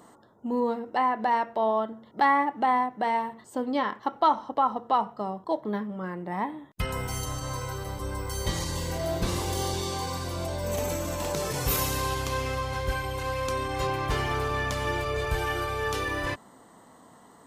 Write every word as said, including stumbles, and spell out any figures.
Mùa ba ba pon ba ba ba sống nhà hấp bỏ hấp bỏ hấp bỏ có cục nàng màn ra.